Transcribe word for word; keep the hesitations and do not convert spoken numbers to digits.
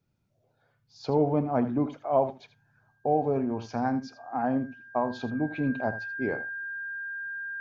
So when I looked out over your sands, I'm also looking at here.